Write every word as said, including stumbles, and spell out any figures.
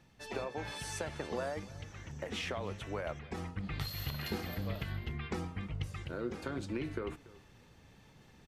Double second leg at Charlotte's Web. That turns Nico.